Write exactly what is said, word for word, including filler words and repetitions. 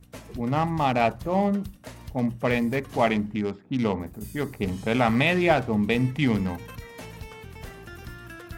Una maratón comprende cuarenta y dos kilómetros, ¿sí o qué? Entonces la media son veintiuno.